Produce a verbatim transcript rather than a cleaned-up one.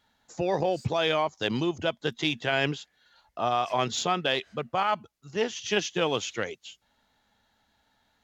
four-hole playoff. They moved up the tee times uh, on Sunday. But, Bob, this just illustrates